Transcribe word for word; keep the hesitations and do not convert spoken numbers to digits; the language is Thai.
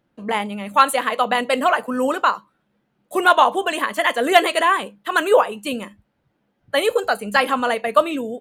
แบรนด์ยังไงความเสียหายต่อแบรนด์เป็นเท่าไหร่คุณรู้หรือเปล่าคุณมาบอกผู้บริหารฉันอาจจะเลื่อนให้ก็ได้ถ้ามันไม่ไหวจริงๆอ่ะแต่นี่คุณตัดสินใจทำอะไรไปก็ไม่รู้